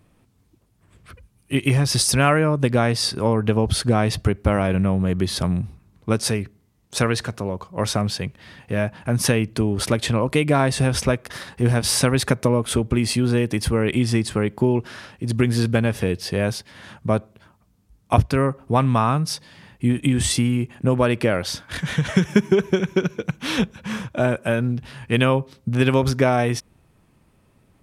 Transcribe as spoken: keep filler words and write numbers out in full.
it has a scenario. The guys or DevOps guys prepare, I don't know, maybe some, let's say, service catalog or something, yeah, and say to Slack channel, okay guys, you have Slack, you have service catalog, so please use it. It's very easy, it's very cool, it brings these benefits, yes. But after one month, you you see nobody cares, uh, and you know the DevOps guys